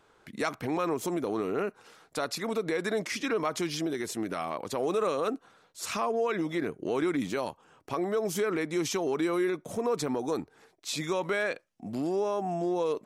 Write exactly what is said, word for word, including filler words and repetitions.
약 백만 원 쏩니다, 오늘. 자, 지금부터 내드린 퀴즈를 맞춰주시면 되겠습니다. 자, 오늘은 사월 육일 월요일이죠. 박명수의 라디오쇼 월요일 코너 제목은 직업의 무엇 무엇